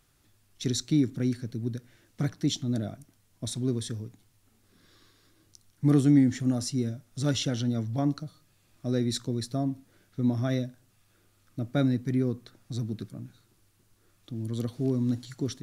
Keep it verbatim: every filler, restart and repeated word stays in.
через Київ проїхати буде практично нереально, особливо сьогодні. Ми розуміємо, що в нас є заощадження в банках, але військовий стан вимагає на певний період забути про них. Тому розраховуємо на ті кошти,